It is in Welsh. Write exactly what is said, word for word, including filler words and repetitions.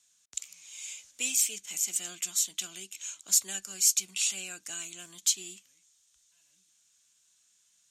Beth fydd pethau fel dros Nadolig os nag oes dim lle o gael yn y tŷ?